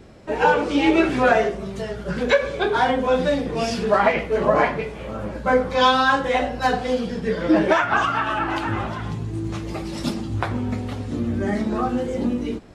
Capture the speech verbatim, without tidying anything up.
I'm even right. I wasn't going to right, right. But God had nothing to do with it.